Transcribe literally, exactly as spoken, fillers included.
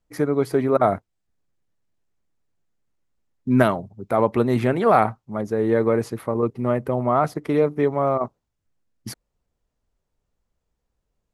que você não gostou de lá? Não, eu tava planejando ir lá, mas aí agora você falou que não é tão massa, eu queria ver uma.